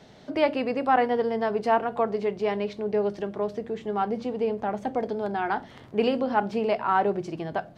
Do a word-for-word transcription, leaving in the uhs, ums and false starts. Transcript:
പൂർത്തിയാക്കി വിധി പറയുന്നതിൽ നിന്ന് വിചാരണ കോടതി ജഡ്ജി അന്വേഷണ ഉദ്യോഗസ്ഥരും പ്രോസിക്യൂഷനും അതിജീവിതയും തടസ്സപ്പെടുത്തുന്നുവെന്നാണ് ദിലീപ് ഹർജിയിലെ ആരോപിച്ചിരിക്കുന്നത്.